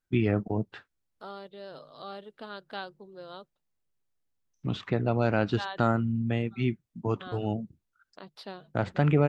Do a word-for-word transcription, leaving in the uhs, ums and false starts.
भी है बहुत। और और कहाँ कहाँ घूमे हो आप? उसके अलावा राज राजस्थान में भी बहुत हाँ। घूमा हूँ। अच्छा। राजस्थान के बारे